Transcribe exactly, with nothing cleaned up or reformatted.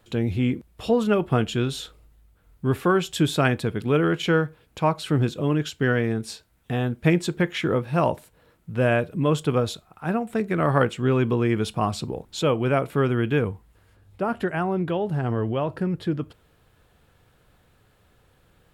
He pulls no punches, refers to scientific literature, talks from his own experience, and paints a picture of health that most of us, I don't think in our hearts, really believe is possible. So, without further ado, Doctor Alan Goldhamer, welcome to the...